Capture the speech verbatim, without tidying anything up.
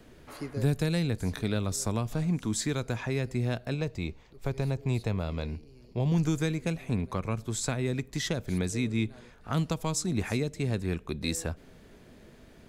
ذات ليلة خلال الصلاة فهمت سيرة حياتها التي فتنتني تماما، ومنذ ذلك الحين قررت السعي لاكتشاف المزيد عن تفاصيل حياة هذه القديسة.